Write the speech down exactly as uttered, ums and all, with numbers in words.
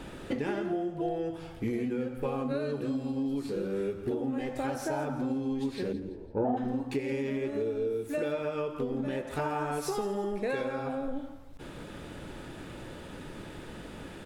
d'un bonbon, une pomme douce pour mettre à sa bouche, un bouquet de fleurs pour mettre à son cœur.